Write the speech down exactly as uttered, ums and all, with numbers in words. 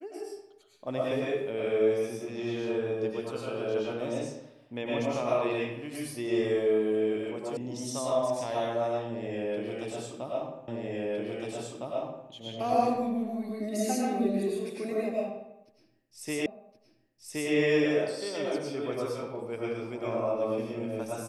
En effet, euh, c'est des, des voitures euh, japonaises, mais moi je parlais plus des euh, voitures Nissan Skyline et euh, Toyota Supra. Et euh, Toyota Supra, j'imagine que Ah oui, oui, oui, oui, oui, Nissan, oui, bien sûr, je connais pas. c'est c'est tu sais, un petit peu les voitures qu'on pouvait retrouver dans, dans les films Fast